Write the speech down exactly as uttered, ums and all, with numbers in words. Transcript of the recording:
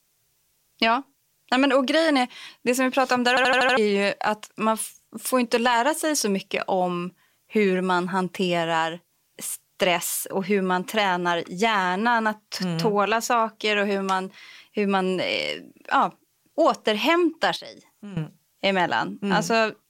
Ja, nej, men, och grejen är, det som vi pratar om där är ju att man f- får inte lära sig så mycket om hur man hanterar stress och hur man tränar hjärnan att mm. tåla saker och hur man, hur man eh, ja, återhämtar sig mm. emellan. Mm. Alltså,